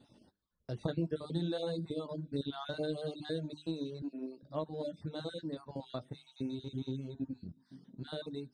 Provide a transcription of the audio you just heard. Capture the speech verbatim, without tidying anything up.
الحمد لله رب العالمين الرحمن الرحيم مالك